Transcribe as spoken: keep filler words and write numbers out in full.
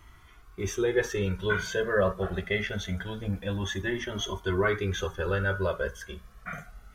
His legacy includes several publications including elucidations of the writings of Helena Blavatsky.